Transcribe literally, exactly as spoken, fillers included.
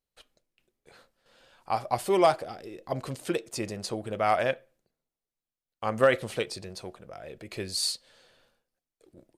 I, I feel like I, I'm conflicted in talking about it. I'm very conflicted in talking about it because